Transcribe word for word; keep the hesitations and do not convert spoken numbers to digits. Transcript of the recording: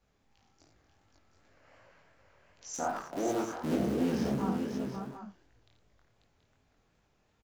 сахур недвижимо